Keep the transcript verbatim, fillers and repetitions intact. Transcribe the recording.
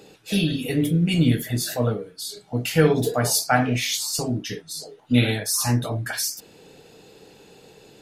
He and many of his followers were killed by Spanish soldiers near Sant Augustin.